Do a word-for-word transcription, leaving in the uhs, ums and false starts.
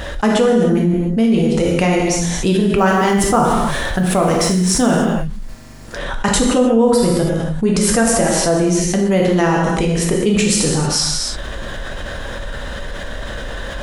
I joined them in many of their games, even blind man's buff and frolics in the snow. I took long walks with them. We discussed our studies and read aloud the things that interested us.